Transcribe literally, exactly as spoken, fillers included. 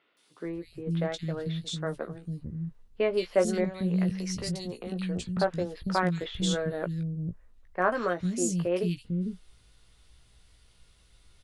breathed the ejaculation fervently. Yet he said merely as he stood in the entrance, puffing his pipe as she rode up, "Got him, I see, Katie."